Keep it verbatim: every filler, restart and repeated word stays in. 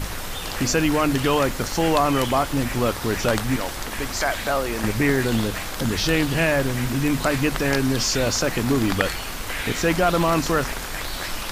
He said he wanted to go like the full-on Robotnik look, where it's like, you know, the big fat belly and the beard and the and the shaved head, and he didn't quite get there in this uh, second movie. But if they got him on for a